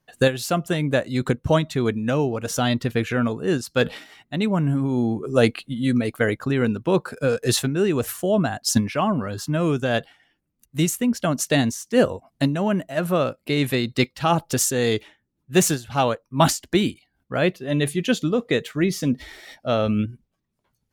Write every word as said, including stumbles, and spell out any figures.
there's something that you could point to and know what a scientific journal is. But anyone who, like you make very clear in the book, uh, is familiar with formats and genres know that these things don't stand still. And no one ever gave a diktat to say, this is how it must be, right? And if you just look at recent um,